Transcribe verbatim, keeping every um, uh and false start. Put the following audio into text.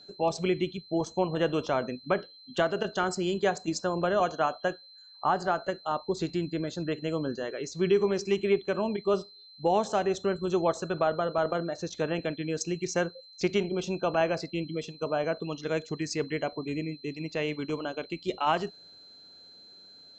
Possibility की postpone हो जाए दो चार दिन, बट ज़्यादातर चांस यही कि आज तीस नवंबर है और आज रात तक आज रात तक आपको सिटी इंटीमेशन देखने को मिल जाएगा। इस वीडियो को मैं इसलिए क्रिएट कर रहा हूँ बिकॉज बहुत सारे स्टूडेंट्स मुझे व्हाट्सएप पे बार बार बार बार मैसेज कर रहे हैं कंटिन्यूसली कि सर सिटी इंटीमेशन कब आएगा, सिटी इंटीमेशन कब आएगा। तो मुझे लगा एक छोटी सी अपडेट आपको दे देनी दे देनी चाहिए वीडियो बना करके कि आज